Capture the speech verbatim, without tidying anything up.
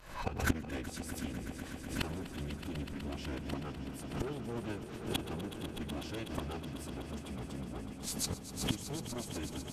Открытая в системе. Кому никто не приглашает понадобиться полгода, кому кто приглашает понадобиться, допустим, один год. Просто это